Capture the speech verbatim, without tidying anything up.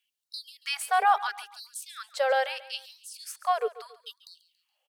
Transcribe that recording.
ଦେଶର ଅଧିକାଂଶ ଅଞ୍ଚଳରେ ଏହି ଶୁଷ୍କ ଋତୁ